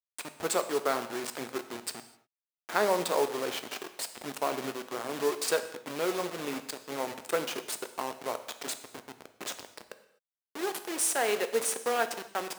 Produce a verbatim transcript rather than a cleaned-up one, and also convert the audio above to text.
Put up your boundaries and grit your teeth. Hang on to old relationships and find a middle ground, or accept that you no longer need to hang on to friendships that aren't right just because. We often say that with sobriety comes